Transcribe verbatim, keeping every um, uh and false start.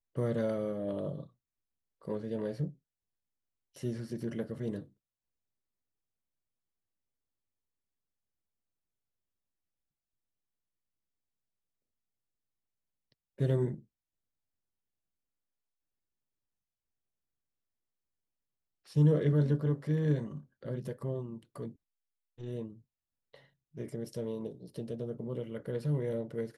para, ¿cómo se llama eso? Sí, sustituir la cafeína. Pero, sí, no, igual yo creo que ahorita con, con eh, de que me está, bien, estoy intentando como doler la cabeza, voy a, voy a